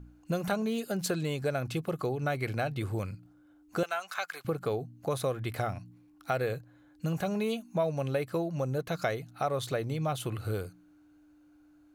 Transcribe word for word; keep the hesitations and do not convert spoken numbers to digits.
नोंथांनि ओनसोलनि गोनांथिफोरखौ नागिरना दिहुन, गोनां खाख्रिफोरखौ गसर दिखां, आरो नोंथांनि मावमोनलाइखौ मोन्नो थाखाय आर'जलाइनि मासुल हो।